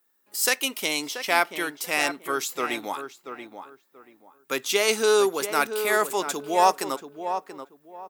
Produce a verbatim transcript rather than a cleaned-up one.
Second Kings Second chapter Kings, ten, chapter verse thirty-one. Verse thirty-one. But Jehu was not careful to walk in the